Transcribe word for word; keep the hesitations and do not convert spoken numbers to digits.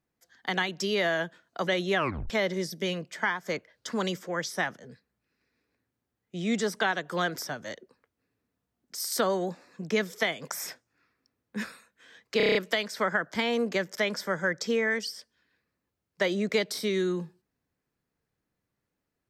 an idea of a young kid who's being trafficked twenty-four seven. You just got a glimpse of it. So give thanks. Give thanks for her pain. Give thanks for her tears. That you get to